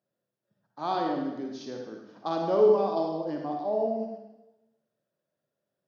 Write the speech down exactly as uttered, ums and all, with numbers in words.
I am the good shepherd. I know my own, and my own